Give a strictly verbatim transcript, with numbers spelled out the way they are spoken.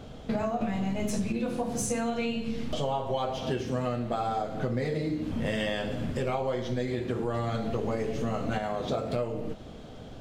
Development, and it's a beautiful facility. So I've watched this run by committee, and it always needed to run the way it's run now. As I told